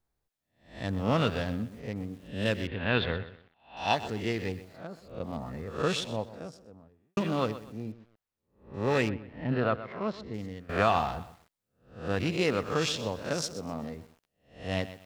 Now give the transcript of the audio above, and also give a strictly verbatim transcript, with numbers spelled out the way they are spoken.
And one of them, King Nebuchadnezzar, actually gave a testimony, a personal testimony. I don't know if he really ended up trusting in God, but he gave a personal testimony that